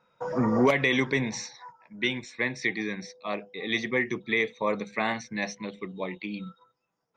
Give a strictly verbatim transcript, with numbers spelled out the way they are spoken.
Guadeloupeans, being French citizens, are eligible to play for the France national football team.